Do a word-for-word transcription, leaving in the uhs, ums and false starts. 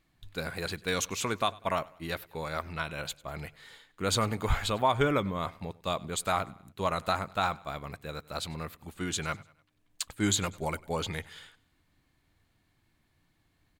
ja sitten joskus se oli Tappara, I F K ja näin edespäin, niin kyllä se on, niin kuin, se on vaan hölmöä, mutta jos tähän, tuodaan tähän, tähän päivään, että jätetään semmoinen fyysinen, fyysinen puoli pois, niin